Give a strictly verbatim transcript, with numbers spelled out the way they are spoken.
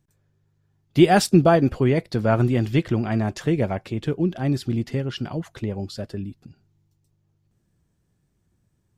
Die ersten beiden Projekte waren die Entwicklung einer Trägerrakete und eines militärischen Aufklärungssatelliten.